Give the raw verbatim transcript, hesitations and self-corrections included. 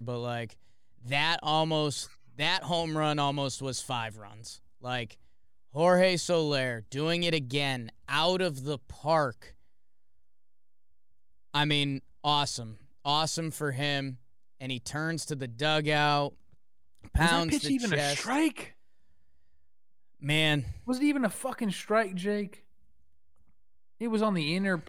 but like that almost that home run almost was five runs. Like Jorge Soler doing it again out of the park. I mean, awesome. Awesome for him. And he turns to the dugout, pounds was that pitch the even chest. A strike? Man. Was it even a fucking strike, Jake? It was on the inner